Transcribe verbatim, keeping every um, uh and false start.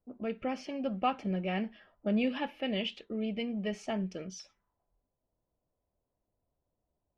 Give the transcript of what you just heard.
by pressing the button again when you have finished reading this sentence.